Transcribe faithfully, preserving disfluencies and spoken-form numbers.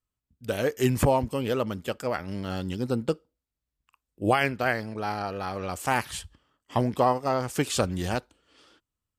để inform có nghĩa là mình cho các bạn những cái tin tức hoàn toàn là là là facts, không có cái fiction gì hết.